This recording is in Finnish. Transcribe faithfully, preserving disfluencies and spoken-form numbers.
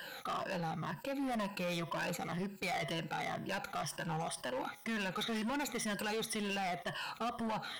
elämää kevyenä, keijukaisena, hyppiä eteenpäin ja jatkaa sitä nolostelua. Kyllä, koska siis monesti siinä tulee just silleen, että apua,